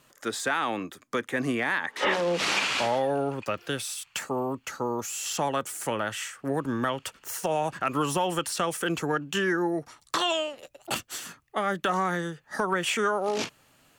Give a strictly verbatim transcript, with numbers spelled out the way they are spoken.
the sound, but can he act? Oh, that this tur-tur solid flesh would melt, thaw, and resolve itself into a dew. I die, Horatio.